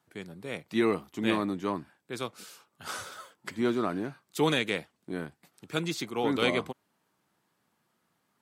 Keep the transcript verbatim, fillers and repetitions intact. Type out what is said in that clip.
표현인데. Dear, 존경하는 네. 존. 그래서 Dear 존 아니에요? 존에게 예. 편지식으로 그러니까. 너에게 보...